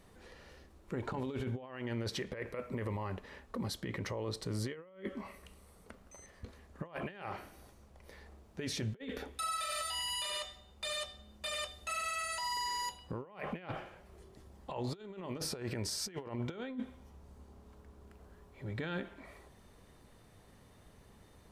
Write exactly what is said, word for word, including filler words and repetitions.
Very convoluted wiring in this jetpack, but never mind. Got my speed controllers to zero. Right, now, these should beep. Right, now, I'll zoom in on this so you can see what I'm doing. Here we go.